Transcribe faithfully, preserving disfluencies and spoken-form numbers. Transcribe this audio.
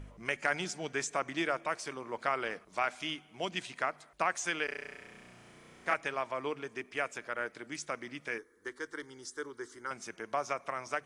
mecanismul de stabilire a taxelor locale va fi modificat, taxele la valorile de piață care ar trebui stabilite de către Ministerul de Finanțe pe baza tranzacției